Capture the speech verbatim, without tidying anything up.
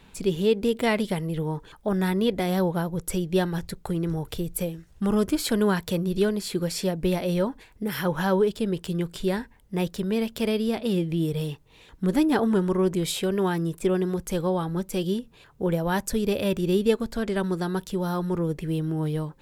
Tiri hindi ngariganirwo, ona niĩ ndaya gũgagũteithia matukũ-inĩ mokĩte. Mũrũthi ũcio nĩ wakenirio nĩ ciugo cia mbĩa ĩyo, na hau hau ĩkĩmĩkinyũkia na ĩkĩmĩrekereria ĩthiĩre. Mũthenya ũmwe mũrũthi ũcio nĩ wanyitirwo nĩ mũtego wa mũtegi ũrĩa watũire erirĩirie gũtwarĩra mũthamaki wao mũrũthi wĩ muoyo.